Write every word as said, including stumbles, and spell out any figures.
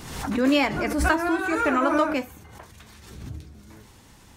Junior, eso está sucio, que no lo toques.